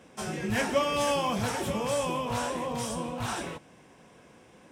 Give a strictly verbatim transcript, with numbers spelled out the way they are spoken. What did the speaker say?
نگاه تو